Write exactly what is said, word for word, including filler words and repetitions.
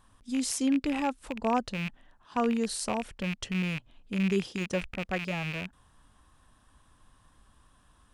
You seem to have forgotten how you softened to me in the heat of propaganda.